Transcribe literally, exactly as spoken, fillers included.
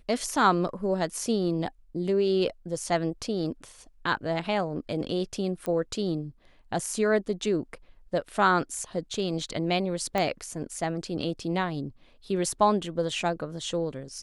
if some who had seen Louis the Seventeenth at the helm in eighteen fourteen assured the Duke that France had changed in many respects since seventeen eighty-nine, he responded with a shrug of the shoulders.